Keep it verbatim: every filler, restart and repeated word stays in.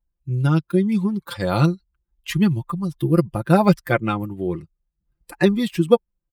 ناکٲمی ہنٛد خیال چھ مےٚ مکمل طور بغاوت کرناون وول تہٕ امہ وز چھس بہ